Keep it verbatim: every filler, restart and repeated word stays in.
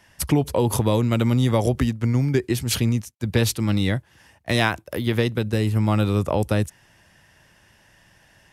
Het klopt ook gewoon, maar de manier waarop hij het benoemde is misschien niet de beste manier. En ja, je weet bij deze mannen dat het altijd